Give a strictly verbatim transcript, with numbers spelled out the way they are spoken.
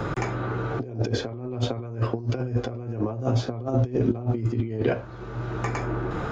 De antesala a la sala de juntas está la llamada sala de la vidriera.